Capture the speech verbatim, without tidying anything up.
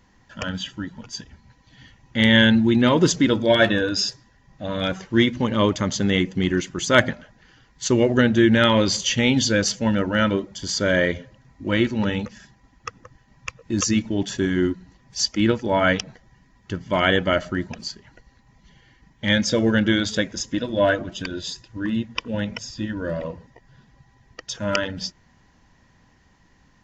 times frequency. And we know the speed of light is uh, three point zero times ten to the eighth meters per second. So what we're going to do now is change this formula around to say wavelength is equal to speed of light divided by frequency. And so what we're going to do is take the speed of light, which is three point zero times